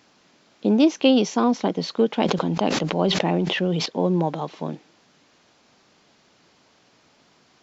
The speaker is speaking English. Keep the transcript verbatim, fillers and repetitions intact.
In this case it sounds like the school tried to contact the boy's parents through his own mobile phone.